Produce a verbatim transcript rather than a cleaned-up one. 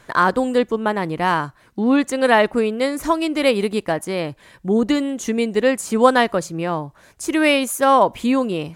아동들뿐만 아니라 우울증을 앓고 있는 성인들에 이르기까지 모든 주민들을 지원할 것이며 치료에 있어 비용이